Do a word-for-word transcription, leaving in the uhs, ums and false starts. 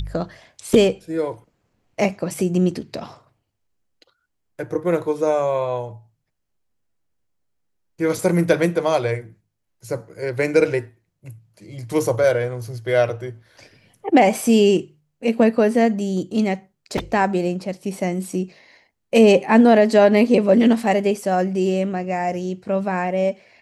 Ecco, se, Sì, oh, ecco, sì, dimmi tutto. è proprio una cosa che va a stare mentalmente male, sap- eh, vendere le- il tuo sapere, non so spiegarti. Eh beh, sì, è qualcosa di inaccettabile in certi sensi e hanno ragione che vogliono fare dei soldi e magari provare